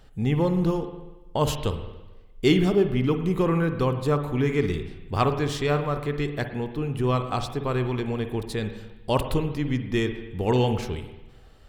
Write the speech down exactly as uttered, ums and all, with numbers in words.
নিবন্ধ অষ্টম। এইভাবে বিলগ্নিকরণের দরজা খুলে গেলে ভারতের শেয়ার মার্কেটে এক নতুন জোয়ার আসতে পারে বলে মনে করছেন অর্থনীতিবিদদের বড় অংশই।